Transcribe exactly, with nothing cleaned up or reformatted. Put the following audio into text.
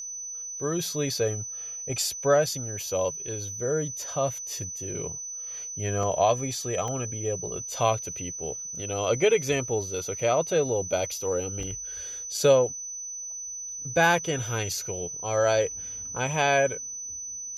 Bruce Lee saying, expressing yourself is very tough to do. You know, obviously, I want to be able to talk to people. You know, a good example is this, okay? I'll tell you a little backstory on me. So, back in high school, all right, I had